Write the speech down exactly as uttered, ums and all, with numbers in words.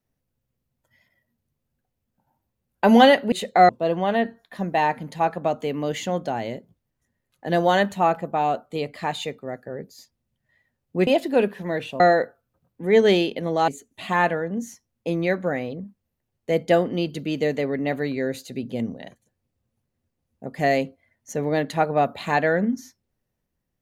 I want to, which are, but I want to come back and talk about the emotional diet, and I want to talk about the Akashic records. We have to go to commercial. Are really in a lot of patterns in your brain that don't need to be there. They were never yours to begin with. Okay, so we're going to talk about patterns